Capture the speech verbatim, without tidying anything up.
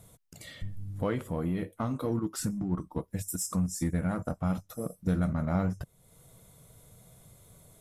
Fojfoje ankaŭ Luksemburgo estas konsiderata parto de la malaltaj Alpoj.